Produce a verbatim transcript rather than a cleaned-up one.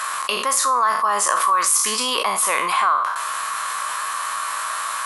Apis will likewise afford speedy and certain help.